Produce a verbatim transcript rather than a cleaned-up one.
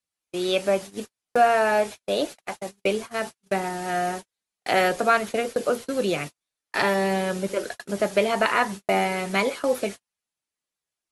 بجيب آه، الفراخ اتبلها ب آه، طبعا الفراخ بتبقى صدور يعني. آه، بتبقى متبلها بقى بملح وفلفل